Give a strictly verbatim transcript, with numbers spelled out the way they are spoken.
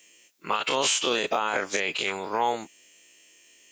ma tosto le parve che un rom